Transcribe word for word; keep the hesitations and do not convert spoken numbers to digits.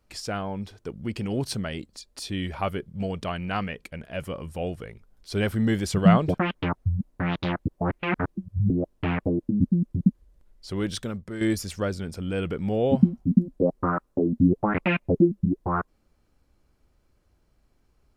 sound that we can automate to have it more dynamic and ever evolving. So if we move this around, so we're just going to boost this resonance a little bit more.